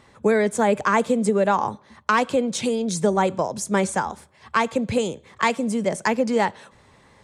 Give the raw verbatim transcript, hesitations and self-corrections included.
where it's like, I can do it all. I can change the light bulbs myself. I can paint. I can do this. I can do that.